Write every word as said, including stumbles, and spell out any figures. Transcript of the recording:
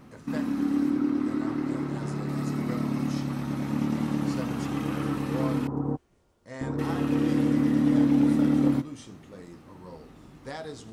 effective than I'm as a, as a revolution. seventeen one. And I believe that such revolution played a role. That is